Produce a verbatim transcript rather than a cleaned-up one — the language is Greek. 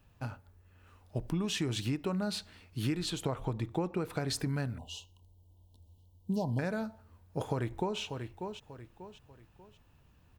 Ο πλούσιος γείτονας γύρισε στο αρχοντικό του ευχαριστημένος. Μια μέρα ο χωρικός, χωρικός, χωρικός, χωρικός